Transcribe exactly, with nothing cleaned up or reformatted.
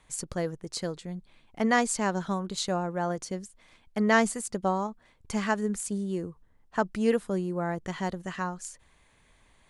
to play with the children, and nice to have a home to show our relatives, and nicest of all, to have them see you, how beautiful you are at the head of the house.